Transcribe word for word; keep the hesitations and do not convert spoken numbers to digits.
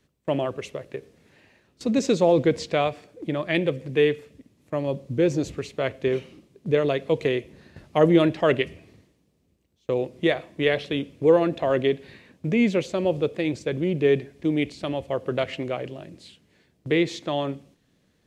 from our perspective. So this is all good stuff. You know, end of the day, from a business perspective, they're like, okay, are we on target? So yeah, we actually were on target. These are some of the things that we did to meet some of our production guidelines based on